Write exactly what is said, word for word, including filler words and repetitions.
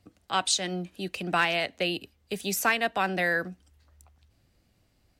option, you can buy it. They, if you sign up on their